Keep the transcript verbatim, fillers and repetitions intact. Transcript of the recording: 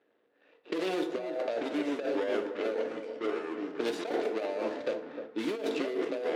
Hitting his drive by the second round, the second round, the U S G A